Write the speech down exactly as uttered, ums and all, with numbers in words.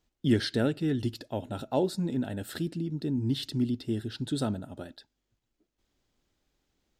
Ihr Stärke liegt auch nach außen in einer friedliebenden, nicht-militärischen Zusammenarbeit.